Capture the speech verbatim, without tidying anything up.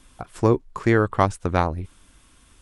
that float clear across the valley.